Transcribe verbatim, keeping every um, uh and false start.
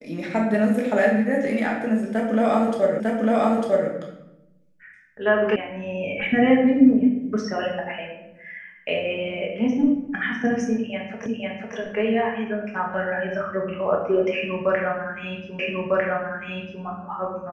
يعني حد نزل حلقات جديدة تلاقيني قعدت نزلتها كلها وقاعدة اتفرج نزلتها كلها وقاعدة اتفرج. لا بجد يعني احنا لازم. بصي اقول لك على حاجه. آه لازم. انا حاسه نفسي يعني الفتره الجايه عايزه اطلع بره، عايزه اخرج اللي هو اقضي وقت حلو بره معاكي ومع صحابنا.